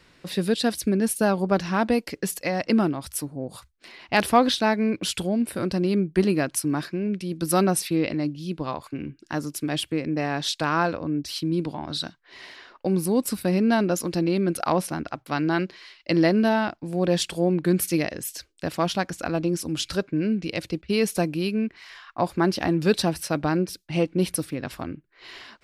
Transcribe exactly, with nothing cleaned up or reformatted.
Für Wirtschaftsminister Robert Habeck ist er immer noch zu hoch. Er hat vorgeschlagen, Strom für Unternehmen billiger zu machen, die besonders viel Energie brauchen, also zum Beispiel in der Stahl- und Chemiebranche, um so zu verhindern, dass Unternehmen ins Ausland abwandern, in Länder, wo der Strom günstiger ist. Der Vorschlag ist allerdings umstritten. Die F D P ist dagegen. Auch manch ein Wirtschaftsverband hält nicht so viel davon.